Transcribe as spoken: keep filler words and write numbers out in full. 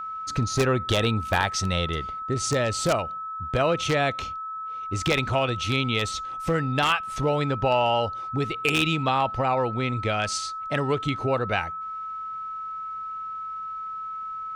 consider getting vaccinated. This says, so, Belichick is getting called a genius for not throwing the ball with eighty mile per hour wind gusts and a rookie quarterback.